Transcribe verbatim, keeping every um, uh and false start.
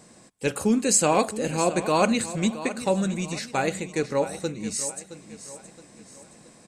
Der Kunde sagt, er habe gar nicht mitbekommen, wie die Speiche gebrochen ist.